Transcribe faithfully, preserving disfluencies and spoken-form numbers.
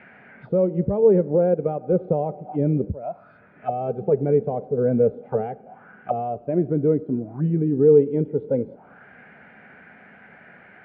So you probably have read about this talk in the press, uh, just like many talks that are in this track. Uh, Sammy's been doing some really, really interesting